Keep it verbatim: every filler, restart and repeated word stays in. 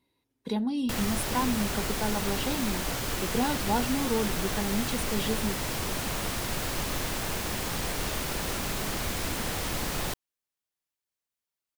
Прямые иностранные капиталовложения играют важную роль в экономической жизни.